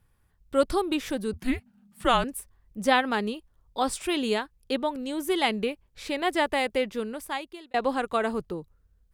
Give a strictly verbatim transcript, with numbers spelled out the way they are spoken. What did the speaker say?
প্রথম বিশ্বযুদ্ধে France, Germany, Australia এবং নিউজিল্যান্ডে সেনা যাতায়াতের জন্য সাইকেল ব্যবহার করা হত।